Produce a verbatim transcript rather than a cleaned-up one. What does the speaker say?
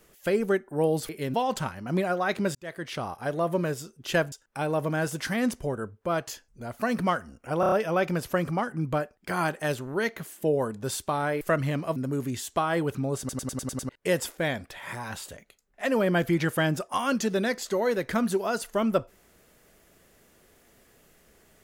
favorite roles in all time. I mean, I like him as Deckard Shaw. I love him as Chev. I love him as the Transporter, but uh, Frank Martin. I, li- I like him as Frank Martin, but God, as Rick Ford, the spy from him of the movie Spy with Melissa, it's fantastic. Anyway, my future friends, on to the next story that comes to us from the